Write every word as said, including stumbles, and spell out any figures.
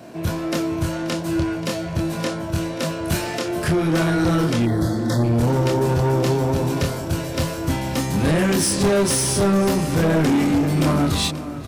Could I love you more? There's just so very much